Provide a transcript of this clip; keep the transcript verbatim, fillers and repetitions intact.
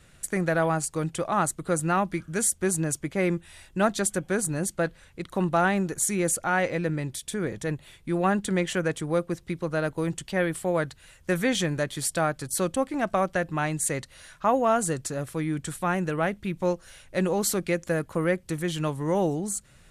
thing that I was going to ask, because now be, this business became not just a business, but it combined C S I element to it, and you want to make sure that you work with people that are going to carry forward the vision that you started. So talking about that mindset, how was it uh, for you to find the right people and also get the correct division of roles